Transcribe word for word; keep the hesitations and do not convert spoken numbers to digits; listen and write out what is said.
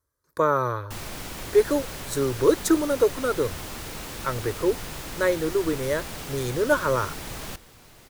बा, बेखौ जोबोद सोमोनांथाव खोनादों! आं बेखौ नायनो लुबैनाया नेनोनो हाला!